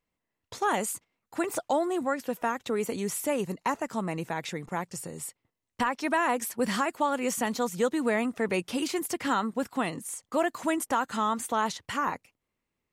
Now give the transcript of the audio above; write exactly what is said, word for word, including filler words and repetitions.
Plus, Quince only works with factories that use safe and ethical manufacturing practices. Pack your bags with high-quality essentials you'll be wearing for vacations to come with Quince. Go to quince dot com slash pack